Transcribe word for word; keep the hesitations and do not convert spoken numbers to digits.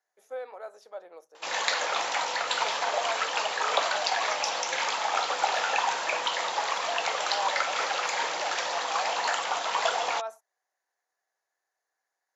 filmen oder sich über den lustig machen.